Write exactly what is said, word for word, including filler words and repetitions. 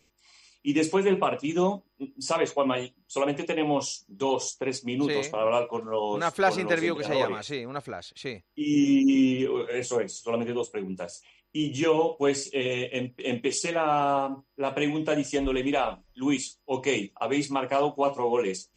Y después del partido, ¿sabes, Juanma? Solamente tenemos dos, tres minutos sí. para hablar con los... Una flash interview que se llama, sí, una flash, sí. Y eso es, solamente dos preguntas. Y yo, pues, eh, em- empecé la, la pregunta diciéndole, mira, Luis, ok, habéis marcado cuatro goles,